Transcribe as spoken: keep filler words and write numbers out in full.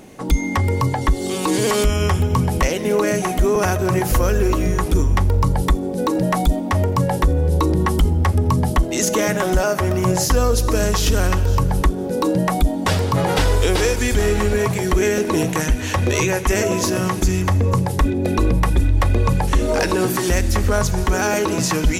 Mm-hmm. Anywhere you go, I gonna follow you go. This kind of loving is so special. Hey, baby, baby, make it wait, make I, make I tell you something. I know if you let you pass me by, this your